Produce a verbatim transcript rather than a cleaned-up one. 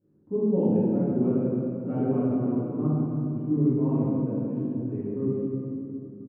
Close following, active weather, guided by the sound of the climate, which grew in volume with that efficiency and save approaching.